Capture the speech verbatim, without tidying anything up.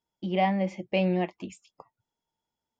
y gran desempeño artístico.